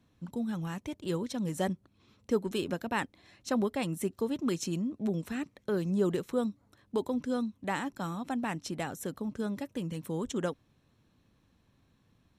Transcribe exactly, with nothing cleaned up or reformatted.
cung hàng hóa thiết yếu cho người dân. Thưa quý vị và các bạn, trong bối cảnh dịch cô vít mười chín bùng phát ở nhiều địa phương, Bộ Công Thương đã có văn bản chỉ đạo Sở Công Thương các tỉnh, thành phố chủ động